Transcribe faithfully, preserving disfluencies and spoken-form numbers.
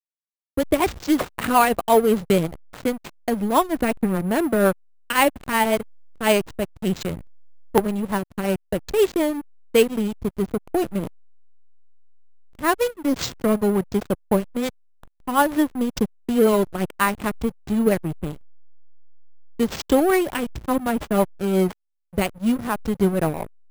But that's just how I've always been. Since as long as I can remember, I've had high expectations. But when you have high expectations, they lead to disappointment. Having this struggle with disappointment causes me to feel like I have to do everything. The story I tell myself is that you have to do it all.